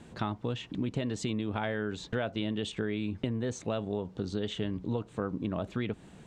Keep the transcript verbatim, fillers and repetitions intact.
accomplish. We tend to see new hires throughout the industry in this level of position look for, you know, a three to